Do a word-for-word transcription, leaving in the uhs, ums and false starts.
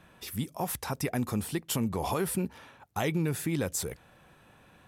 Wie oft hat dir ein Konflikt schon geholfen, eigene Fehler zu erkennen?